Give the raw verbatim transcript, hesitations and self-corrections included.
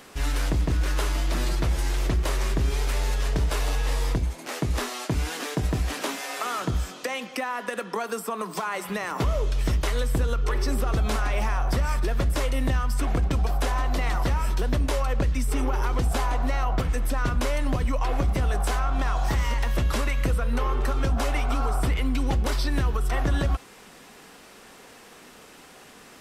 That the brothers on the rise now. Woo! Endless celebrations all in my house. Yeah. Levitating now, I'm super duper fly now. Yeah. London boy, but D C where I reside now. Put the time in while you always yelling time out. And if quit it, cause I know I'm coming with it. You were sitting, you were wishing I was handling my